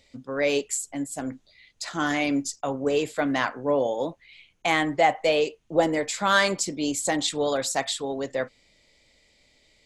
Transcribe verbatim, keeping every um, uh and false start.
breaks and some time away from that role, and that they, when they're trying to be sensual or sexual with their